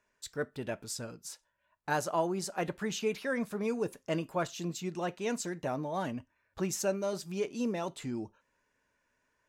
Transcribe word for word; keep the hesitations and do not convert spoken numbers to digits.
scripted episodes. As always, I'd appreciate hearing from you with any questions you'd like answered down the line. Please send those via email to